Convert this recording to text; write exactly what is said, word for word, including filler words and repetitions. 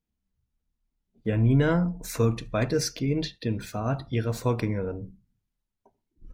Janina folgt weitestgehend dem Pfad ihrer Vorgängerin.